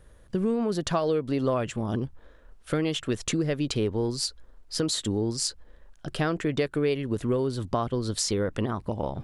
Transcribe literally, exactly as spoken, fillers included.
The room was a tolerably large one, furnished with two heavy tables, some stools, a counter decorated with rows of bottles of syrup and alcohol.